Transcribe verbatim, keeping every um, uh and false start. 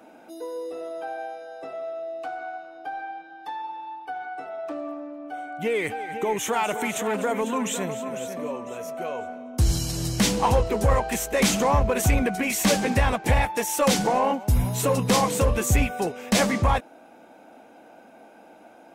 Yeah, Ghost Rider featuring Revolution. Let's go, let's go. I hope the world can stay strong, but it seemed to be slipping down a path that's so wrong, so dark, so deceitful. Everybody